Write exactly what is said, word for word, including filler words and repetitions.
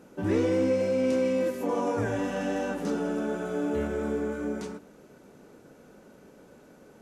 Live forever.